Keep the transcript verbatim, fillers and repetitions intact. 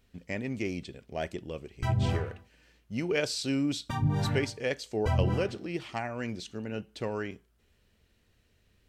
and engage in it. Like it, love it, hate it, share it. U S sues SpaceX for allegedly hiring discriminatory